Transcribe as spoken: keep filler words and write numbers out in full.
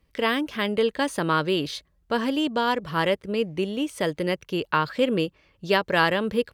crank handle का समावेश पहली बार भारत में दिल्ली सल्तनत के आख़िर में या प्रारंभिक